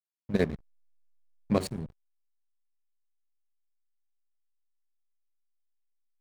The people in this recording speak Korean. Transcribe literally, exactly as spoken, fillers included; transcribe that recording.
네네. 맞습니다.